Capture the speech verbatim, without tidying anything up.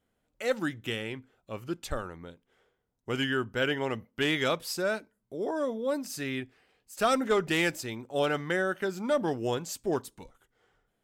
every game of the tournament. Whether you're betting on a big upset or a one seed, it's time to go dancing on America's number one sportsbook.